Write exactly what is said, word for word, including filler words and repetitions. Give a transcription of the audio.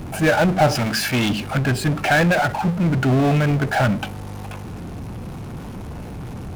sehr anpassungsfähig und es sind keine akuten Bedrohungen bekannt.